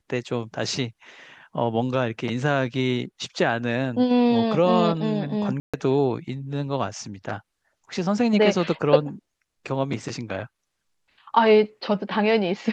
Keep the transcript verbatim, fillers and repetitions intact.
때 좀 다시 어, 뭔가 이렇게 인사하기 쉽지 않은 뭐 음, 음, 음, 그런 음. 관계도 있는 것 같습니다. 혹시 네. 선생님께서도 그런 경험이 있으신가요? 아, 예, 저도 당연히 있습니다.